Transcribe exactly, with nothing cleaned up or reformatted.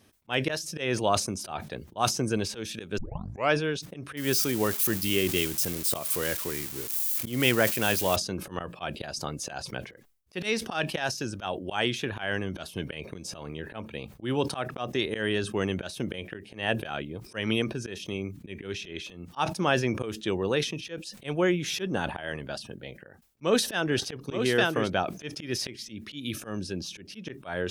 My guest today is Lawson Stockton. Lawson's an associate at Vista Advisors and previously worked for D A Davidson and Software Equity Group. You may recognize Lawson from our podcast on SaaSmetric. Today's podcast is about why you should hire an investment banker when selling your company. We will talk about the areas where an investment banker can add value, framing and positioning, negotiation, optimizing post-deal relationships, and where you should not hire an investment banker. Most founders typically Most hear founders from about fifty to sixty P E firms and strategic buyers